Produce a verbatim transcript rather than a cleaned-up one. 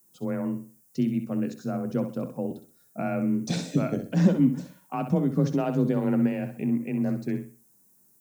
So we're on T V pundits because I have a job to uphold. Um, but um, I'd probably push Nigel de Jong and Amir in, in them two.